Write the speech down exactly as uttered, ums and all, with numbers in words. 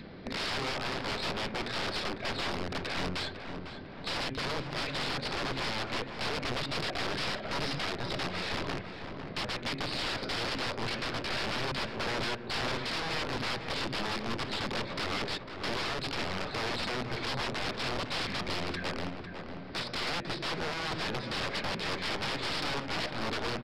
Nur ein weiterer Bekreis von Personen bekannt. Sie dürfen bei der Sozialfrage alle wichtige Ansätze aufführen. Da geht es fast alle Urspannteile oder soziale und weibliche Fragen Bezug auf Gott, Moral, Verantwortung, Verarbeitung und Tiefe gehen können. Das Geld ist aber, wenn es Fortschritte für Weibliche bei anderen